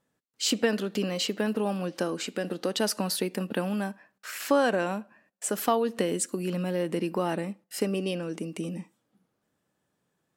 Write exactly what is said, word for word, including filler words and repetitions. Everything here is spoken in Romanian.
și pentru tine, și pentru omul tău, și pentru tot ce ați construit împreună, fără să faultezi, cu ghilimele de rigoare, femininul din tine.